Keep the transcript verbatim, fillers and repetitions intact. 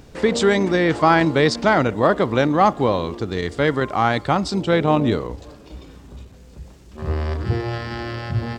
Featuring the fine bass clarinet work of Lynn Rockwell to the favorite I Concentrate on You.